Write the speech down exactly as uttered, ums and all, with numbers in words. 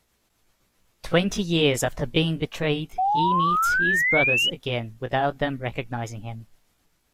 Twenty years after being betrayed, he meets his brothers again without them recognizing him.